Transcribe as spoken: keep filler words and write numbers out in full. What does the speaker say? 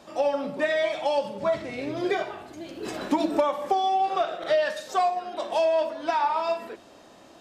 on day of wedding to perform a song of love